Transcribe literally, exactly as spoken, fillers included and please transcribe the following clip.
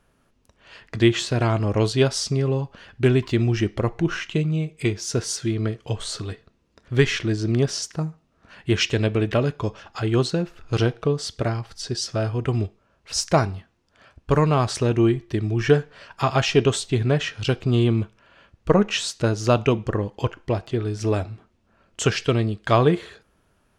Když se ráno rozjasnilo, byli ti muži propuštěni i se svými osly. Vyšli z města, ještě nebyli daleko, a Josef řekl správci svého domu: Vstaň, pronásleduj ty muže a až je dostihneš, řekni jim: proč jste za dobro odplatili zlem? Což to není kalich